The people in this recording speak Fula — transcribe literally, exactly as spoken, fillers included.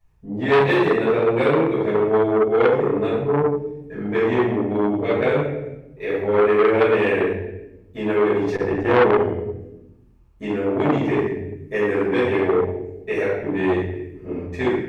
Njede natangal ko tawo ko nanko mbege bugu bakar e hore wane ina woni chade jawo ina woni te e nder mbege o e hakkude mum tir